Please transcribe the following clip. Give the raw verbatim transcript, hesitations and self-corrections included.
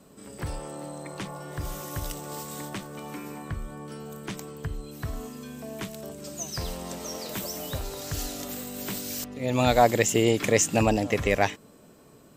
Ngayon mga kagre, si Chris naman ang titira.